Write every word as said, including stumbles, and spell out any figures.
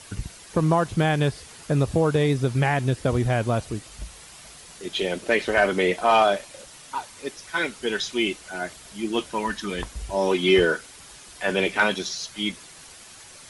from March Madness and the four days of madness that we've had last week. Hey, Jim. Thanks for having me. Uh, it's kind of bittersweet. Uh, you look forward to it all year, and then it kind of just speed